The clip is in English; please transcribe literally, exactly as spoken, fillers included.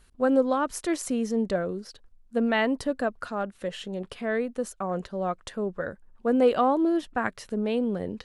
When the lobster season dosed, the men took up cod fishing and carried this on till October, when they all moved back to the mainland